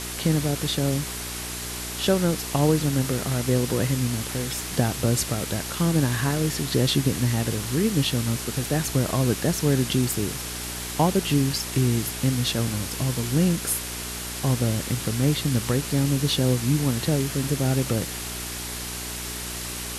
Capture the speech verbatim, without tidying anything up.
Ken about the show. Show notes, always remember, are available at hand me my purse dot buzzsprout dot com, and I highly suggest you get in the habit of reading the show notes, because that's where all the, that's where the juice is. All the juice is in the show notes. All the links, all the information, the breakdown of the show, if you want to tell your friends about it. But